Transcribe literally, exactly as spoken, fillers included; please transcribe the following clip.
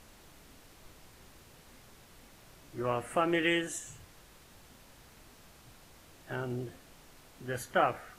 your families and the staff